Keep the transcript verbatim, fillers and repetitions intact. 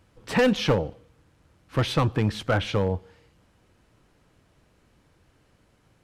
potential for something special